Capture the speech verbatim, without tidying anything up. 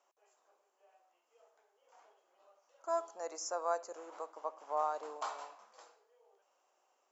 как нарисовать рыбок в аквариуме